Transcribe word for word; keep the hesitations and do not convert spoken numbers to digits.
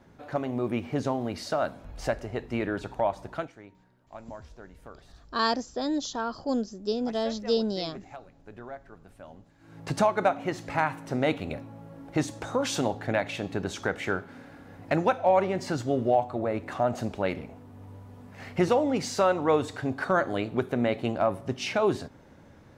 Upcoming movie His Only Son, set to hit theaters across the country on March thirty-first. Арсен Шахунц, день рождения. The director of the film, to talk about his path to making it, his personal connection to the scripture, and what audiences will walk away contemplating. His Only Son rose concurrently with the making of The Chosen.